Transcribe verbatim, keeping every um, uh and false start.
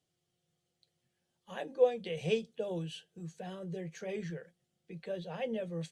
I'm going to hate those who found their treasure, because I never